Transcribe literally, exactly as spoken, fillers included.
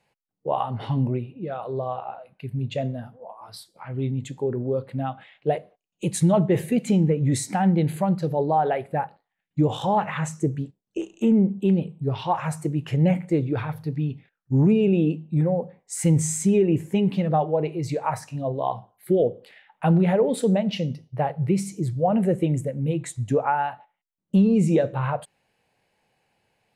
Well, I'm hungry. Ya Allah, give me Jannah. Well, I really need to go to work now. Like, it's not befitting that you stand in front of Allah like that. Your heart has to be in, in it. Your heart has to be connected. You have to be really, you know, sincerely thinking about what it is you're asking Allah for. And we had also mentioned that this is one of the things that makes dua easier, perhaps.